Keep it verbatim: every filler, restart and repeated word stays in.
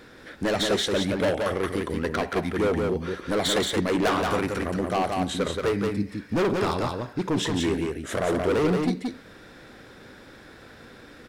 Nella sesta gli ipocriti con le cappe di piombo, nella settima i ladri tramutati in serpenti, nell'ottava i consiglieri fraudolenti